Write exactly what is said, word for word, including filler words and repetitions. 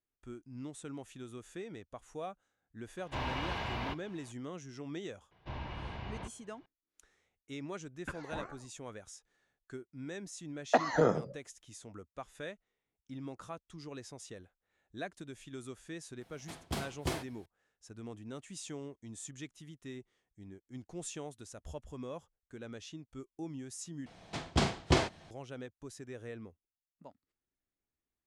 peut non seulement philosopher, mais parfois le faire d'une manière que nous-mêmes les humains jugeons meilleure. Le dissident ? Et moi je défendrais la position inverse, que même si une machine produit un texte qui semble parfait, il manquera toujours l'essentiel. L'acte de philosopher, ce n'est pas juste agencer des mots. Ça demande une intuition, une subjectivité, une, une conscience de sa propre mort que la machine peut au mieux simuler, sans jamais posséder réellement. Bon.